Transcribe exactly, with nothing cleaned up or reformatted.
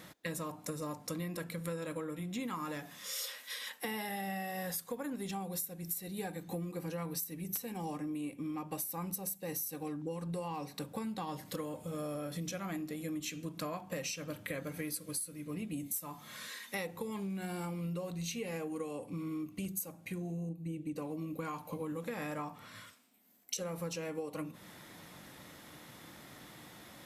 Esatto, esatto, niente a che vedere con l'originale. E scoprendo, diciamo, questa pizzeria che comunque faceva queste pizze enormi, mh, abbastanza spesse, col bordo alto e quant'altro, eh, sinceramente io mi ci buttavo a pesce perché preferisco questo tipo di pizza. E con eh, un dodici euro, mh, pizza più bibita, comunque acqua, quello che era, ce la facevo tranquillamente.